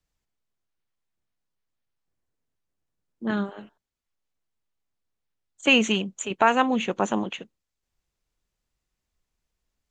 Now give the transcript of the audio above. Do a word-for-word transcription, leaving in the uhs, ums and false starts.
No. Sí, sí, sí, pasa mucho, pasa mucho.